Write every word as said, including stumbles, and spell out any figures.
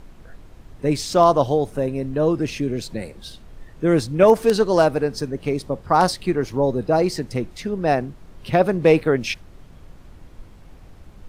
They saw the whole thing and know the shooters' names. There is no physical evidence in the case, but prosecutors roll the dice and take two men, Kevin Baker and